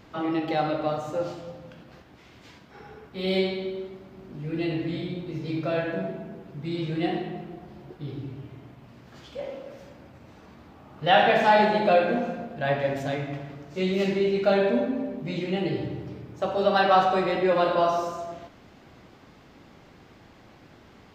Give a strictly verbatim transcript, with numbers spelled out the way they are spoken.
Union क्या हमारे पास A union B is equal to be union ई, ठीक है। Left hand side is equal to right hand side, A union B is equal to be union A. Suppose हमारे पास कोई value हमारे पास